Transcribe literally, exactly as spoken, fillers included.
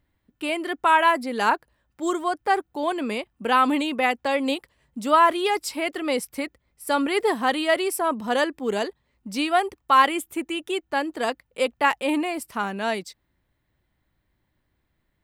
केन्द्रपाड़ा जिलाक पूर्वोत्तर कोनमे ब्राह्मणी बैतरणीक ज्वारीय क्षेत्रमे स्थित समृद्ध हरियरीसँ भरल पूरल, जीवन्त पारिस्थितिकी तन्त्रक एकटा एहने स्थान अछि।